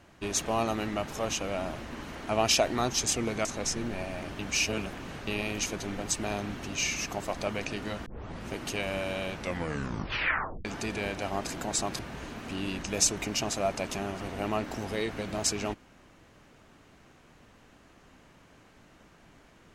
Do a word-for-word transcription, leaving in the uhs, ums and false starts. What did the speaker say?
C'est pas la même approche avant chaque match, c'est sûr le gars stressé, mais les bicheux, là. Et je fais une bonne semaine, puis je suis confortable avec les gars. Fait que euh, de, de rentrer concentré, puis de laisser aucune chance à l'attaquant, vraiment le couvrir, puis être dans ses jambes.